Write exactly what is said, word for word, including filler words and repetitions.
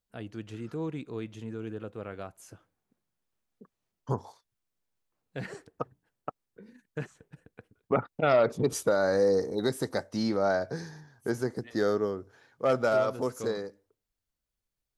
Ai tuoi genitori o ai genitori della tua ragazza? Ma ah, questa è, questa è cattiva, eh. Questa è Sì. cattiva proprio. Guarda, Prova ad ascolto. forse.